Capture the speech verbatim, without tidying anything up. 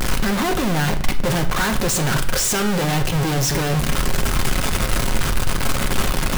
I'm hoping that, if I practice enough, someday I can be as good.